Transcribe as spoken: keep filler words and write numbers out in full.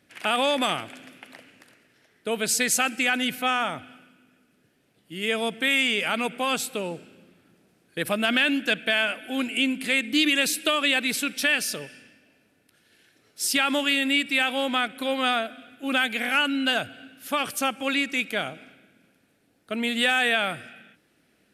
A Roma, dove sessanta anni fa gli europei hanno posto le fondamenta per un'incredibile storia di successo, siamo riuniti a Roma come una grande forza politica, con migliaia